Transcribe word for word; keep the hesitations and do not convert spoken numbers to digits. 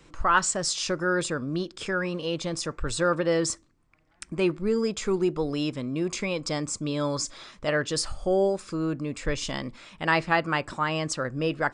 processed sugars or meat curing agents or preservatives. They really truly believe in nutrient-dense meals that are just whole food nutrition. And I've had my clients or have made recommendations